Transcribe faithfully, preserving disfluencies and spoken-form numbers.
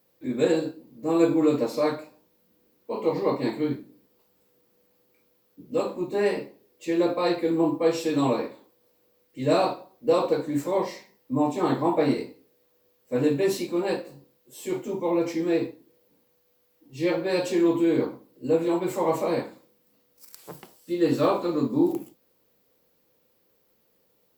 Hubert, dans la boulotte à sac, pas toujours bien cru. D'autres côté, tu la paille que le monde pêche c'est dans l'air. Puis là, d'autres à plus froche, montions un grand paillet. Fallait bien s'y connaître, surtout pour la fumée. Gerbet à chez l'auteur, l'avion bien fort à faire. Puis les autres à l'autre bout,